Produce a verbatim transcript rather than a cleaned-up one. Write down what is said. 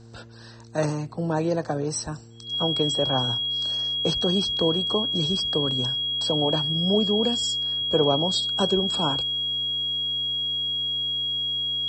eh, con Maggie a la cabeza, aunque encerrada. Esto es histórico y es historia. Son horas muy duras, pero vamos a triunfar.